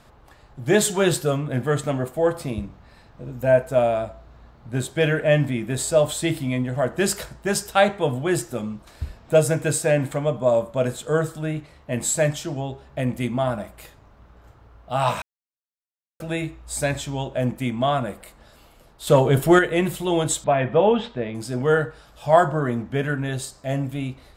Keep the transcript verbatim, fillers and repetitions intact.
This wisdom, in verse number fourteen, that uh, this bitter envy, this self-seeking in your heart, this, this type of wisdom doesn't descend from above, but it's earthly and sensual and demonic. Ah, earthly, sensual, and demonic. So if we're influenced by those things and we're harboring bitterness, envy,